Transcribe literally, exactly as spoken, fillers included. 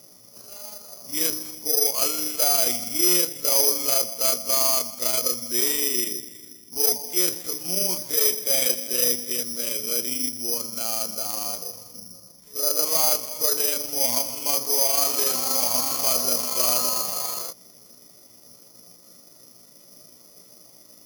जिसको अल्लाह ये दौलत अता कर दे वो किस मुंह से कहते कि मैं गरीब व नादार हूँ। सलवात पढ़े मोहम्मद वाले मोहम्मद पर।